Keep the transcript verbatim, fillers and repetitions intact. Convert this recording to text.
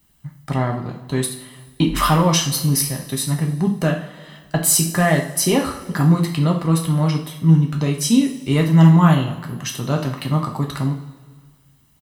Правда. То есть и в хорошем смысле. То есть она как будто отсекает тех, кому это кино просто может, ну, не подойти, и это нормально, как бы, что, да, там кино какое-то кому